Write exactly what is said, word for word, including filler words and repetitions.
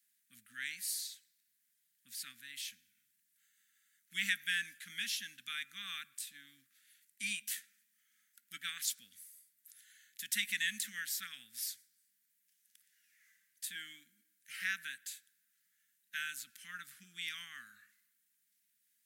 of grace, of salvation. We have been commissioned by God to eat the gospel, to take it into ourselves, to have it as a part of who we are,